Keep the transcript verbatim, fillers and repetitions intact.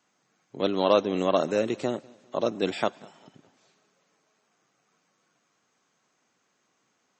والمراد من وراء ذلك رد الحق